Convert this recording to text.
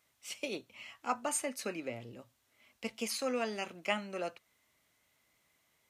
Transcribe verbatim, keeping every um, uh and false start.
Sì, abbassa il suo livello, perché solo allargando la tua